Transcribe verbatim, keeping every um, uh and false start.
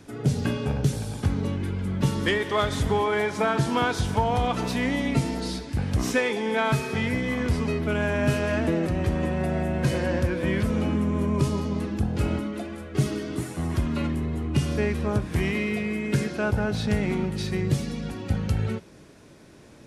Feito as coisas mais fortes, sem aviso prévio. Feito a vida da gente